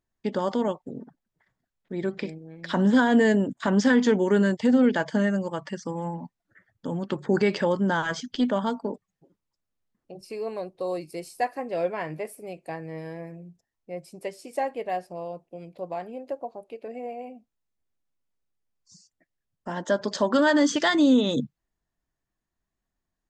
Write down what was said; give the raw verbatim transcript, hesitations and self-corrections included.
기도 하더라고. 이렇게 음, 감사하는, 감사할 줄 모르는 태도를 나타내는 것 같아서 너무 또 복에 겨웠나 싶기도 하고. 지금은 또 이제 시작한 지 얼마 안 됐으니까는 그냥 진짜 시작이라서 좀 더 많이 힘들 것 같기도 해. 맞아. 또 적응하는 시간이